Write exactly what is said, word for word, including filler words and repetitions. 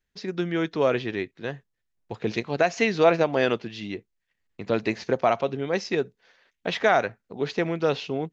conseguir dormir oito horas direito, né? Porque ele tem que acordar às seis horas da manhã no outro dia. Então ele tem que se preparar pra dormir mais cedo. Mas, cara, eu gostei muito do assunto.